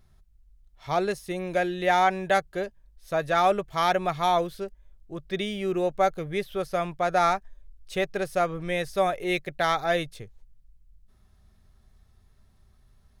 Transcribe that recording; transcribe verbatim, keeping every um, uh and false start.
हल सिङ्गल्याण्डक सजाओल फार्महाउस उत्तरी यूरोपक विश्व सम्पदा क्षेत्रसभमेसँ एकटा अछि।